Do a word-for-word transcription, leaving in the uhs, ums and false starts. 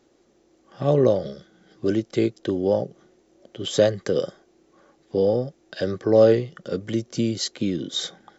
how long will it take to walk to Centre for Employability Skills